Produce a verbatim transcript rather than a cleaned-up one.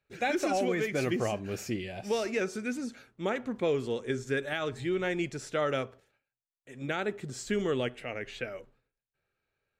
That's always been a problem with C E S. Well, yeah, so this is my proposal is that, Alex, you and I need to start up not a consumer electronics show,